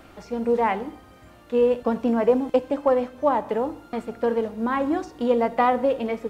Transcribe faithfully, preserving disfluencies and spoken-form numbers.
Rural, que continuaremos este jueves cuatro en el sector de Los Mayos y en la tarde en el sector